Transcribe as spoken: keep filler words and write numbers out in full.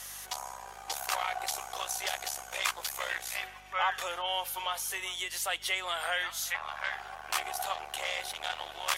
Before I get some pussy, I get some paper first. I put on for my city, yeah, just like Jalen Hurts. Niggas talking cash, ain't got no war